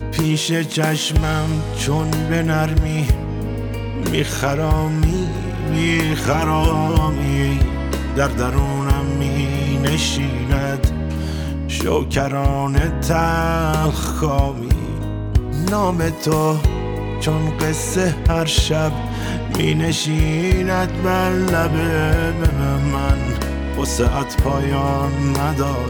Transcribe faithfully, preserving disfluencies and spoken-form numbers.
پیش چشمم چون به نرمی میخرامی میخرامی در درونم می نشیند شوکرانه تلخ کامی. نام تو چون قصه هر شب می نشیند بر لب من، وسعت پایان ندارد